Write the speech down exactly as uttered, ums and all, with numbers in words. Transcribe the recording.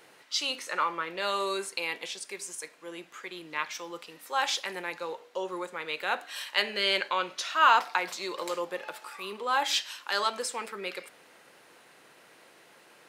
cheeks and on my nose, and it just gives this like really pretty natural looking flush. And then I go over with my makeup, and then on top I do a little bit of cream blush. I love this one from Makeup